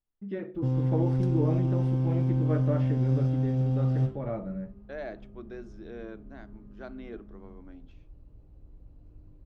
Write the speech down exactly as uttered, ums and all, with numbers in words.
Porque tu, tu falou fim do ano, então suponho que tu vai estar chegando aqui dentro da temporada, né? É, tipo, dez... é, né, janeiro, provavelmente.